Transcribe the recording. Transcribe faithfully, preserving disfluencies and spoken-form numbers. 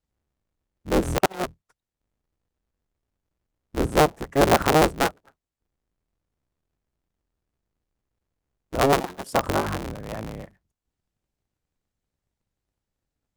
بالظبط بالظبط كده، خلاص بقى. لا والله نفسي اقراها يعني.